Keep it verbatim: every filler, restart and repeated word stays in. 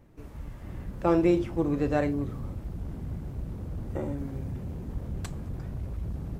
Tandeci curvă de tare guru.